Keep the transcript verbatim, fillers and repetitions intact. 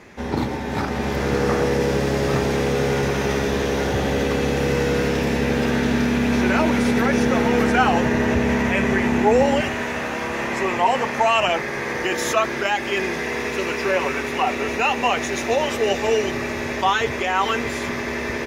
So now we stretch the hose out and we roll it so that all the product gets sucked back into the trailer that's left. There's not much. This hose will hold five gallons.